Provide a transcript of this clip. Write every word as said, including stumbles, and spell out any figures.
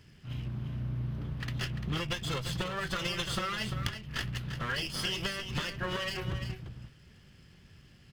Little bits of storage on either side. Our A C vent, microwave.